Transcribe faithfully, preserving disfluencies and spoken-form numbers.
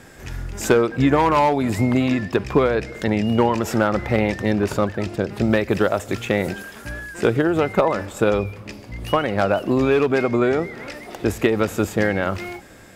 So you don't always need to put an enormous amount of paint into something to, to make a drastic change. So here's our color. So funny how that little bit of blue just gave us this here now.